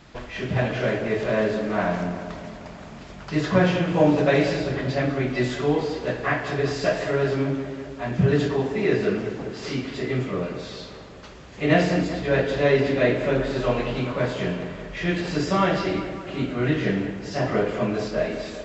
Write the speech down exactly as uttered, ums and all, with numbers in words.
should penetrate the affairs of man. This question forms the basis of contemporary discourse that activist secularism and political theism seek to influence. In essence, today's debate focuses on the key question: should society keep religion separate from the state?